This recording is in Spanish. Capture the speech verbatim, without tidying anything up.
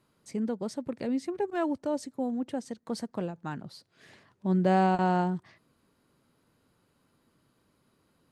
haciendo cosas, porque a mí siempre me ha gustado así como mucho hacer cosas con las manos. Onda,